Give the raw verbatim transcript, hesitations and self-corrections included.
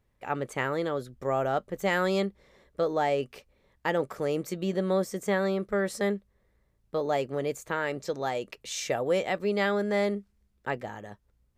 I'm Italian. I was brought up Italian, but like I don't claim to be the most Italian person. But like when it's time to like show it every now and then, I gotta.